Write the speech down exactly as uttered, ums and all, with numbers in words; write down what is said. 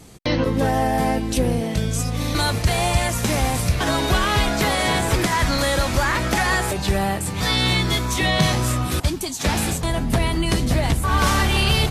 Little black dress, my best dress, a white dress, and that little black dress, a dress, in the dress, vintage dresses and a brand new dress.